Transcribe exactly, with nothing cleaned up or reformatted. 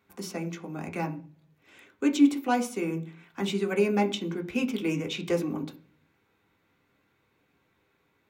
the same trauma again. We're due to fly soon, and she's already mentioned repeatedly that she doesn't want